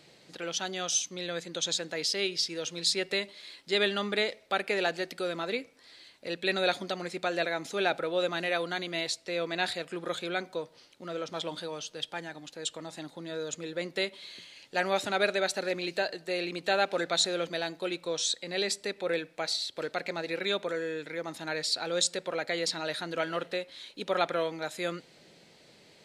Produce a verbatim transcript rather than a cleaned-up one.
entre los años mil novecientos sesenta y seis y dos mil siete, lleve el nombre Parque del Atlético de Madrid. El Pleno de la Junta Municipal de Arganzuela aprobó de manera unánime este homenaje al Club Rojiblanco, uno de los más longevos de España, como ustedes conocen, en junio de dos mil veinte. La nueva zona verde va a estar delimitada por el Paseo de los Melancólicos en el este, por el, por el Parque Madrid-Río, por el río Manzanares al oeste, por la calle San Alejandro al norte y por la prolongación